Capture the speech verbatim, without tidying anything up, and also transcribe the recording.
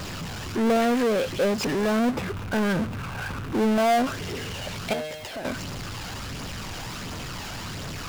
Larry is not a law actor.